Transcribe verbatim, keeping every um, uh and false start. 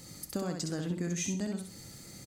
Doğacıların görüşünden